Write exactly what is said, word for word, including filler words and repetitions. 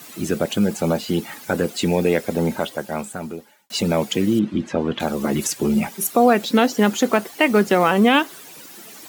i zobaczymy, co nasi adepci Młodej Akademii Hashtag Ensemble się nauczyli i co wyczarowali wspólnie. Społeczność na przykład tego działania